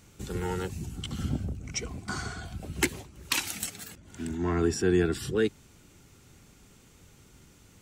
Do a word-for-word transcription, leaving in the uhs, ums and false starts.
The moment. Junk. Marley said he had a flake.